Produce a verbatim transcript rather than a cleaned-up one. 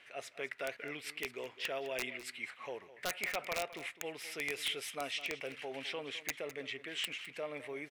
aspektach ludzkiego ciała i ludzkich chorób. Takich aparatów w Polsce jest szesnaście. Ten połączony szpital będzie pierwszym szpitalem województwa